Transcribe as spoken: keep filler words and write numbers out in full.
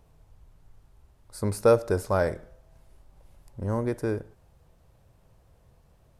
some stuff that's like, you don't get to